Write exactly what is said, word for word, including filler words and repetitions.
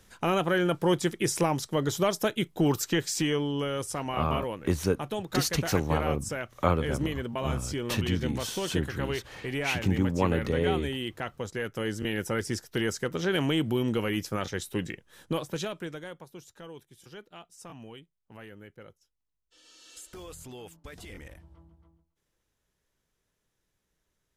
Она направлена против исламского государства и курдских сил самообороны. Uh, О том, как эта операция изменит баланс сил на Ближнем Востоке, каковы реальные мотивы Эрдогана и как после этого изменятся российско-турецкие отношения, мы и будем говорить в нашей студии. Но сначала предлагаю послушать короткий сюжет о самой военной операции. сто слов по теме.